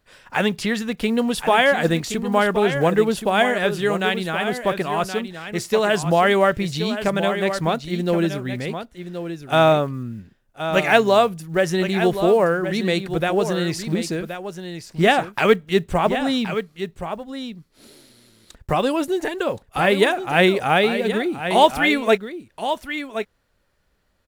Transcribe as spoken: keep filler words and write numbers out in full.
I think Tears of the Kingdom was fire. I think, I think Super Mario Bros. Wonder was fire. F-Zero ninety-nine was fucking awesome. It still has Mario R P G coming out next month, even though it is a remake. Even though it is a remake. Um, like I loved Resident Evil four remake, but that wasn't an exclusive. But that wasn't an exclusive. Yeah, I would. It probably. I would. It probably. Probably was Nintendo. I yeah. I I agree. All three like. All three like.